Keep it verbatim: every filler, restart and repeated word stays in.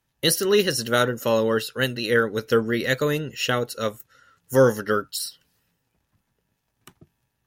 Instantly his devoted followers rent the air with their re-echoing shouts of "Vorwärts!".